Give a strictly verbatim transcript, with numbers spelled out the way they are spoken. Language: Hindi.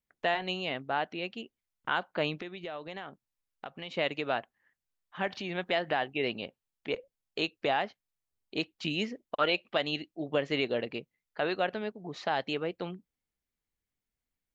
तय नहीं है। बात यह है कि आप कहीं पे भी जाओगे ना, अपने शहर के बाहर, हर चीज में प्याज डाल के देंगे। प्या- एक प्याज, एक चीज और एक पनीर ऊपर से रगड़ के। कभी कभार तो मेरे को गुस्सा आती है भाई, तुम